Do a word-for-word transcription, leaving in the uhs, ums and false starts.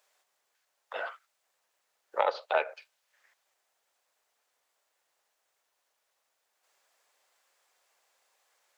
Aspetta.